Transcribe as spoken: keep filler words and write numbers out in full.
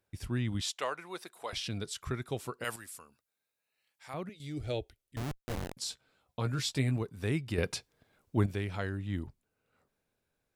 Three, we started with a question that's critical for every firm. How do you help your clients understand what they get when they hire you?